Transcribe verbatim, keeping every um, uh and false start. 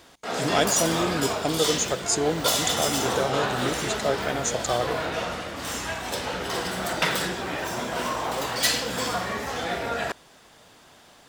Im Einvernehmen mit anderen Fraktionen beantragen wir daher die Möglichkeit einer Vertagung.